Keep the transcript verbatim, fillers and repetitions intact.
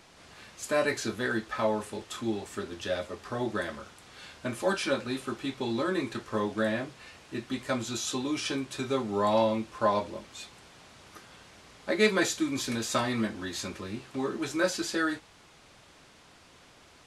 Static's a very powerful tool for the Java programmer. Unfortunately, for people learning to program, it becomes a solution to the wrong problems. I gave my students an assignment recently where it was necessary